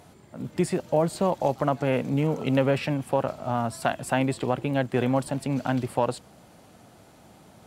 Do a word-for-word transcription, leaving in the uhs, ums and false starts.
This is also open up a new innovation for uh, sci scientists working at the remote sensing and the forest